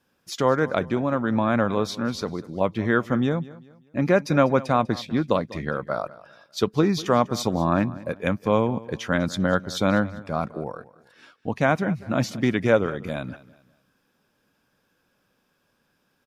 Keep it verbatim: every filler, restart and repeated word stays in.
started, I do want to remind our listeners that we'd love to hear from you and get to know what topics you'd like to hear about. So please drop us a line at info at transamericacenter dot org. Well, Catherine, nice to be together again.